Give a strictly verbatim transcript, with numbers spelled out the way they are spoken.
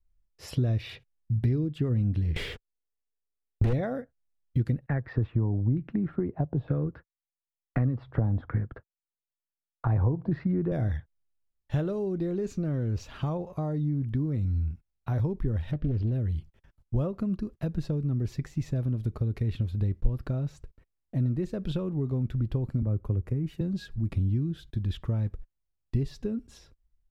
slash build your English. There you can access your weekly free episode and its transcript. I hope to see you there. Hello, dear listeners. How are you doing? I hope you're happy as Larry. Welcome to episode number sixty-seven of the Collocation of the Day podcast. And in this episode, we're going to be talking about collocations we can use to describe distance